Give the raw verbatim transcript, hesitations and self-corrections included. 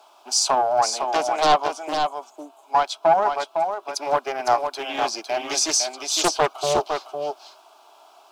and so on. So it doesn't have, doesn't have a much power, much but power, but it's more than enough more to use it. And this is super cool. Super cool.